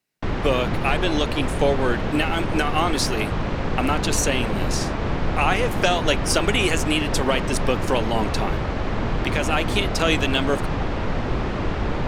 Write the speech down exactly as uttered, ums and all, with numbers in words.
book, I've been looking forward. Now, I'm, now, honestly, I'm not just saying this. I have felt like somebody has needed to write this book for a long time, because I can't tell you the number of